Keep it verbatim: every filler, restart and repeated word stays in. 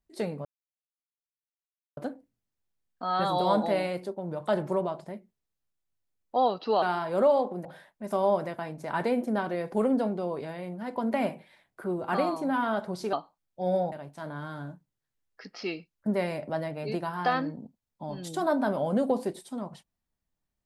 중이거든? 아, 그래서 어, 너한테 조금 몇 가지 물어봐도 돼? 어. 어, 좋아. 나 여러 군데. 그래서 내가 이제 아르헨티나를 보름 정도 여행할 건데, 그 어, 아르헨티나 도시가, 어, 어, 내가 있잖아. 그치. 근데 만약에 네가 일단, 한, 어, 음, 추천한다면 어느 곳을 추천하고 싶어?